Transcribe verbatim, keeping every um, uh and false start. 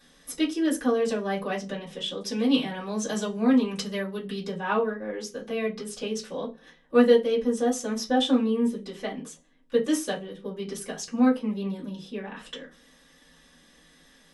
Conspicuous colors are likewise beneficial to many animals as a warning to their would-be devourers that they are distasteful, or that they possess some special means of defense, but this subject will be discussed more conveniently hereafter.